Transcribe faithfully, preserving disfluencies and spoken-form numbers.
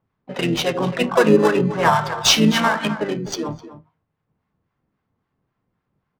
Attrice con piccoli ruoli in teatro, cinema e televisione.